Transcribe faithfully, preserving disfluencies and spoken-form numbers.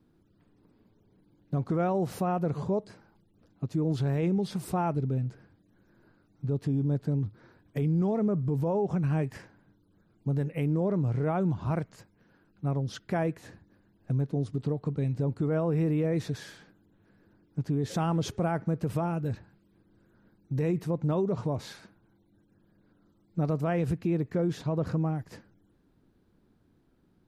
Dank u wel, Vader God, dat u onze hemelse Vader bent. Dat u met een enorme bewogenheid, met een enorm ruim hart naar ons kijkt en met ons betrokken bent. Dank u wel, Heer Jezus, dat u weer samenspraak met de Vader. Deed wat nodig was. Nadat wij een verkeerde keus hadden gemaakt.